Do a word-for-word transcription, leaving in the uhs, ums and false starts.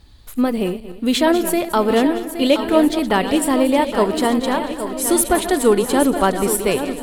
मध्ये विषाणूचे आवरण इलेक्ट्रॉनची दाटी झालेल्या कवचांच्या सुस्पष्ट जोडीच्या रूपात दिसते.